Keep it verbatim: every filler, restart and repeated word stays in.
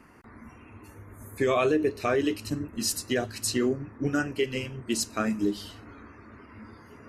Für alle Beteiligten ist die Aktion unangenehm bis peinlich.